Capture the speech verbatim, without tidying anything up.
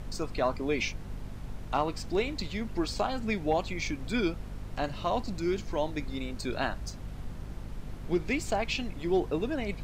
self-calculation. I'll explain to you precisely what you should do and how to do it from beginning to end. With this section, you will eliminate